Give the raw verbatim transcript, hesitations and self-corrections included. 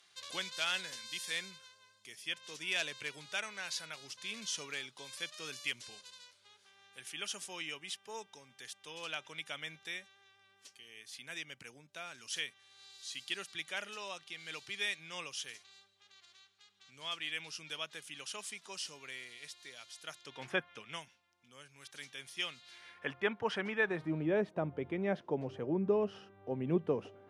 Cuentan, dicen, que cierto día le preguntaron a San Agustín sobre el concepto del tiempo. El filósofo y obispo contestó lacónicamente que si nadie me pregunta, lo sé. Si quiero explicarlo a quien me lo pide, no lo sé. No abriremos un debate filosófico sobre este abstracto concepto, no, no es nuestra intención. El tiempo se mide desde unidades tan pequeñas como segundos o minutos,